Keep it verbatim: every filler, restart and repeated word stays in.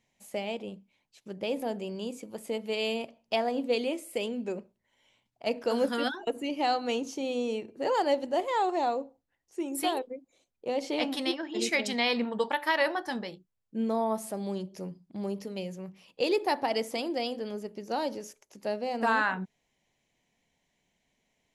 série, tipo, desde lá do início, você vê ela envelhecendo. É como se Aham. fosse realmente, sei lá, na vida real, real. Sim, Sim, sabe? Eu achei é que muito nem o Richard, interessante. né? Ele mudou pra caramba também. Nossa, muito, muito mesmo. Ele tá aparecendo ainda nos episódios que tu tá vendo, né? Tá.